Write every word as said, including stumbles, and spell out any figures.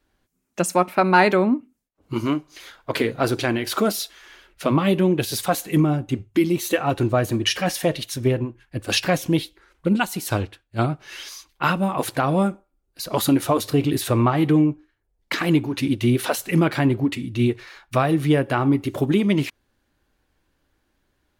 das Wort Vermeidung. Mhm. Okay, also kleiner Exkurs. Vermeidung, das ist fast immer die billigste Art und Weise, mit Stress fertig zu werden. Etwas stresst mich, dann lasse ich es halt. Ja? Aber auf Dauer, ist auch so eine Faustregel, ist Vermeidung keine gute Idee, fast immer keine gute Idee, weil wir damit die Probleme nicht